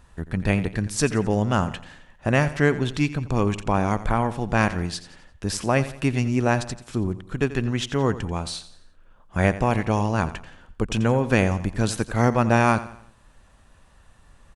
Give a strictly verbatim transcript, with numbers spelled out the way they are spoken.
It contained a considerable amount, and after it was decomposed by our powerful batteries, this life-giving elastic fluid could have been restored to us. I had thought it all out, but to no avail because the carbon dioxide...